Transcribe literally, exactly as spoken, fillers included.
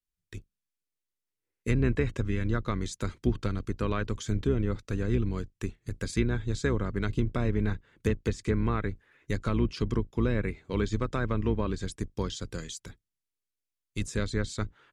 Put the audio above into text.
nautti. Ennen tehtävien jakamista puhtaanapitolaitoksen työnjohtaja ilmoitti, että sinä ja seuraavinakin päivinä Peppe Skemmari ja Caluccio Brucculeri olisivat aivan luvallisesti poissa töistä. Itse asiassa